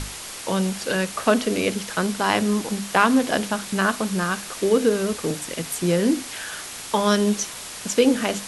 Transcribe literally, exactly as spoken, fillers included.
und, äh, kontinuierlich dranbleiben und damit einfach nach und nach große Wirkung zu erzielen. Und deswegen heißt